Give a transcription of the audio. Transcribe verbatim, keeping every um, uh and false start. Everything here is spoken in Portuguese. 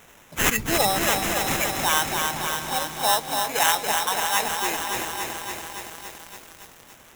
cinco anos sentado com um copo de água atrás dele.